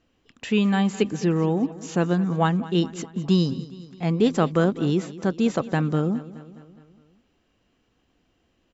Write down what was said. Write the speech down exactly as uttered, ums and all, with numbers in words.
three nine six zero seven one eight D and date of birth is thirtieth September